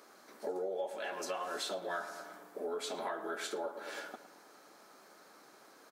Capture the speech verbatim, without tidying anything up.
or roll off of Amazon or somewhere, or some hardware store.